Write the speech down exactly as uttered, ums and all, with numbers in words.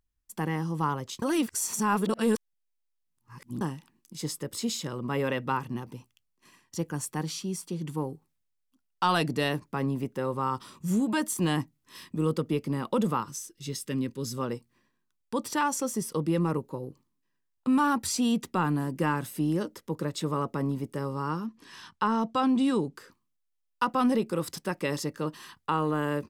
starého válečného. Že jste přišel, majore Barnaby, řekla starší z těch dvou. Ale kde, paní Viteová, vůbec ne. Bylo to pěkné od vás, že jste mě pozvali. Potřásl si s oběma rukou. Má přijít pan Garfield, pokračovala paní Viteová, a pan Duke. A pan Rycroft také řekl, ale